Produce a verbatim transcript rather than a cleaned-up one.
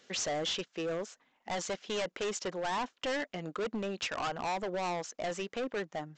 says she feels as if he had pasted laughter and good nature on all the walls as he papered them.